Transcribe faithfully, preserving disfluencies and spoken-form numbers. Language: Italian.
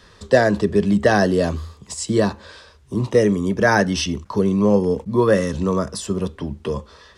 Importante per l'Italia sia in termini pratici con il nuovo governo, ma soprattutto